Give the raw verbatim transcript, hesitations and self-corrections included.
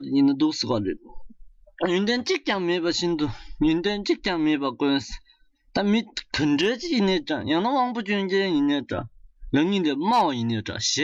yine doğusu kalıyor. Yünden çıkken mi ba şimdi? Yünden çıkken mi ba koyas? Ta mi kındırıcı yine can. Yana wang bu cünce yine can. Renginde mao yine can.